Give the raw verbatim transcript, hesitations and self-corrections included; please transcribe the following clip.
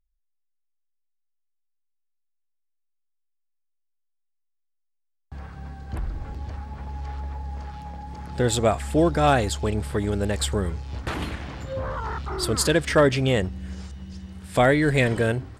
There's about four guys waiting for you in the next room. So instead of charging in, fire your handgun